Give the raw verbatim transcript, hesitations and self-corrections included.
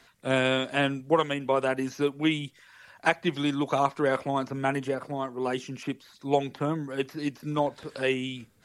Uh, and what I mean by that is that we actively look after our clients and manage our client relationships long term. It's it's not a